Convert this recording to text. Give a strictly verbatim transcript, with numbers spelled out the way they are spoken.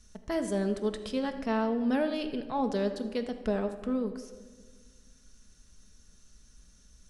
A peasant would kill a cow merely in order to get a pair of brooks.